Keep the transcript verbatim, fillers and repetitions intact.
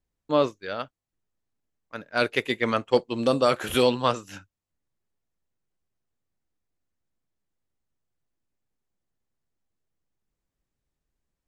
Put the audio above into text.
Olmazdı ya. Hani erkek egemen toplumdan daha kötü olmazdı.